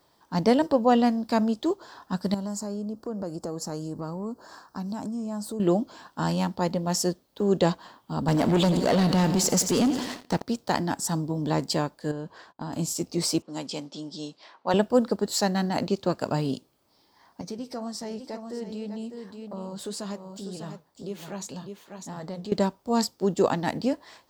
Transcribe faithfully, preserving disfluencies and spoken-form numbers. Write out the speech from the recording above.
Ha, dalam perbualan kami tu, ha, kenalan saya ni pun bagi tahu saya bahawa anaknya yang sulung, ha, yang pada masa tu dah ha, banyak bulan jugalah dah habis S P M, tapi tak nak sambung belajar ke ha, institusi pengajian tinggi. Walaupun keputusan anak dia tu agak baik. Ha, jadi kawan saya jadi kata kawan dia, saya ni, dia ni uh, susah hati uh, lah, dia frust lah. Dia frust ha, dan dia dah puas pujuk anak dia.